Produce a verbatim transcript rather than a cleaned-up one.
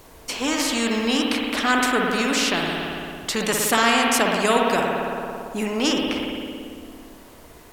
His unique contribution to the science of yoga, unique,